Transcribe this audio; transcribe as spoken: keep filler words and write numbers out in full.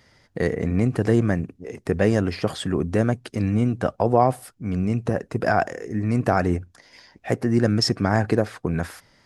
آه، ان انت دايما تبين للشخص اللي قدامك ان انت اضعف من ان انت تبقى ان انت عليه. الحته دي لمست معايا كده، في كنا في